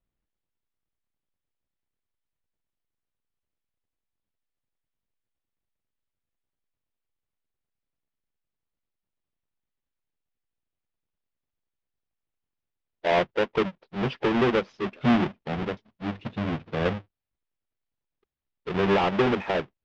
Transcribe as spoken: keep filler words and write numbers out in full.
أعتقد مش كله بس كتير، يعني بس كتير كتير، فاهم؟ من اللي عندهم الحاجة.